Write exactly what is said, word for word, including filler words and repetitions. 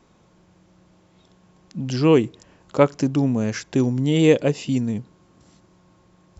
джой как ты думаешь ты умнее афины